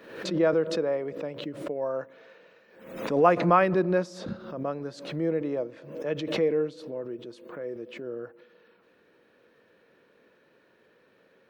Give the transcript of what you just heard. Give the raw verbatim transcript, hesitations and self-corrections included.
Together today, we thank you for the like-mindedness among this community of educators. Lord, we just pray that your